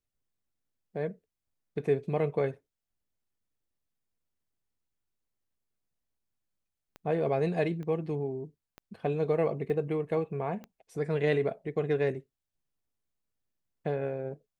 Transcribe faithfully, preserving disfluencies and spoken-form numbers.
فاهم؟ بت- بتتمرن كويس. ايوه، بعدين قريبي برضو خلينا اجرب قبل كده بري ورك اوت معاه، بس ده كان غالي بقى، بري ورك اوت غالي. آه